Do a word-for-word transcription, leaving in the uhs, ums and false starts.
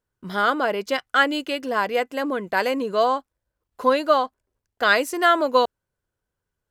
म्हामारेचें आनीक एक ल्हार येतलें म्हण्टाले न्ही गो? खंय गो, कांयच ना मगो!